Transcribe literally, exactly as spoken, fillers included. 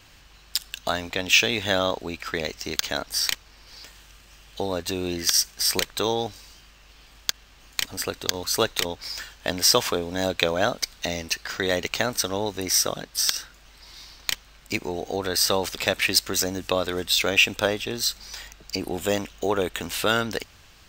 I'm going to show you how we create the accounts. All I do is select all, unselect all, select all, and the software will now go out and create accounts on all of these sites. It will auto solve the captchas presented by the registration pages. It will then auto confirm that